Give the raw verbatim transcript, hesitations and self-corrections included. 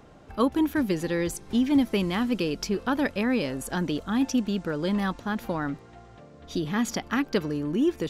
Open for visitors even if they navigate to other areas on the I T B Berlin Now platform. He has to actively leave the